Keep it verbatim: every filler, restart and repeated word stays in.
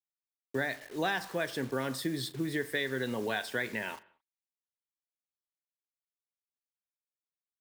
Right. Last question, Bruns. Who's who's your favorite in the West right now?